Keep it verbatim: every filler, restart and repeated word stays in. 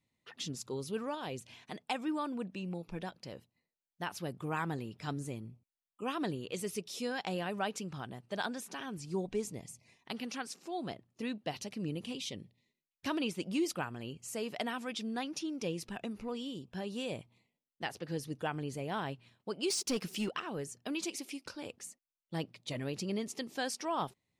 action scores would rise and everyone would be more productive. That's where Grammarly comes in. Grammarly is a secure A I writing partner that understands your business and can transform it through better communication. Companies that use Grammarly save an average of nineteen days per employee per year. That's because with Grammarly's A I, what used to take a few hours only takes a few clicks, like generating an instant first draft,